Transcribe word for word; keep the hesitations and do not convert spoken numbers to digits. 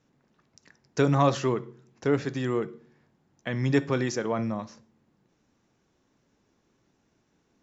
Turnhouse Road Turf City Road and Mediapolis at One North